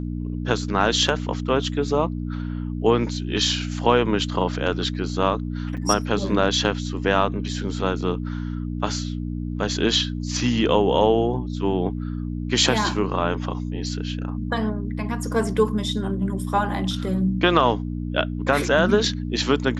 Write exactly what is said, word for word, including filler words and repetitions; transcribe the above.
Personalchef auf Deutsch gesagt. Und ich freue mich drauf, ehrlich gesagt, mal Personalchef zu werden, beziehungsweise, was weiß ich, C O O, so Geschäftsführer ja. einfach mäßig, ja. Dann, dann kannst du quasi durchmischen und genug Frauen einstellen. Genau. Ja, ganz ehrlich, ich würde eine